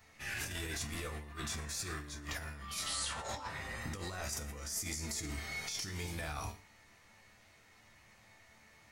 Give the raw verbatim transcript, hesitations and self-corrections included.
The H B O original series returns. The Last of Us Season two, streaming now.